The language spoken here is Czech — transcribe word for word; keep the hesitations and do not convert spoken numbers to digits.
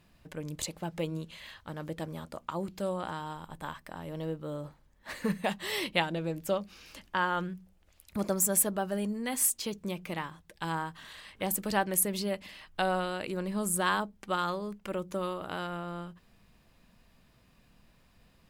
pro ní překvapení. Ona by tam měla to auto a, a tak. A Jony by byl, já nevím co. A o tom jsme se bavili nesčetněkrát. A já si pořád myslím, že uh, Jonyho zápal pro to... Uh,